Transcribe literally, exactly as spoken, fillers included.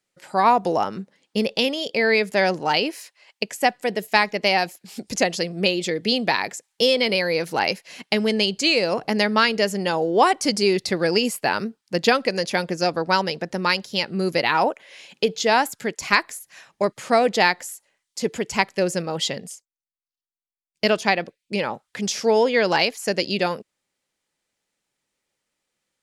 problem in any area of their life except for the fact that they have potentially major beanbags in an area of life. And when they do, and their mind doesn't know what to do to release them, the junk in the trunk is overwhelming, but the mind can't move it out. It just protects or projects to protect those emotions. It'll try to, you know, control your life so that you don't